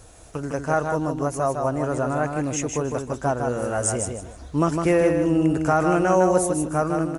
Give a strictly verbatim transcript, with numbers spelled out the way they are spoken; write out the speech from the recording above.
پر د کار په مو دوه سوه افغانۍ روزانه راکړي نو شکر د خپل کار راضي یم مخکې کارونه نه وو اوس کارونه